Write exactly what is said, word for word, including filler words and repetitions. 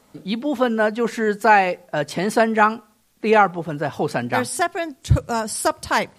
一部分呢就是在呃前三章，第二部分在后三章。There's separate uh, subtype